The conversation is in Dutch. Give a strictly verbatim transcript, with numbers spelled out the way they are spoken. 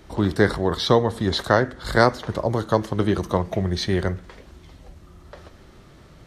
Hoe je tegenwoordig zomaar via Skype gratis met de andere kant van de wereld kan communiceren.